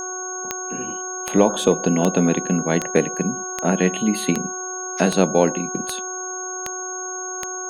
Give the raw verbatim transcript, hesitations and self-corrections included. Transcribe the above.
Flocks of the North American white pelican are readily seen, as are bald eagles.